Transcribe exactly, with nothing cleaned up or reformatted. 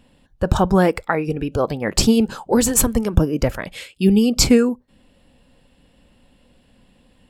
the public? Are you going to be building your team? Or is it something completely different? You need to